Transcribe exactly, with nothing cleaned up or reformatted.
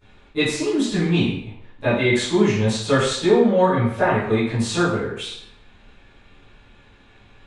It seems to me that the exclusionists are still more emphatically conservators.